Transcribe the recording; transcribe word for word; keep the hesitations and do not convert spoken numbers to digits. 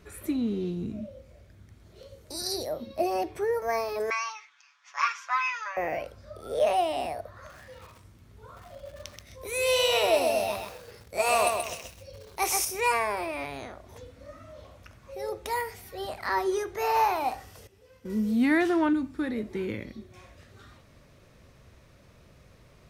Sim. E eu, é Puma, farmer. Yeah. Yeah. A sound. Who got me? Are you bad? You're the one who put it there.